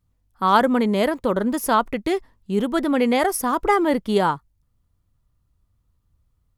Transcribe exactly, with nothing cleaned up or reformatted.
ஆறு மணி நேரம் தொடர்ந்து சாப்பிட்டுட்டு இருபது மணி நேரம் சாப்பிடாம இருக்கியா?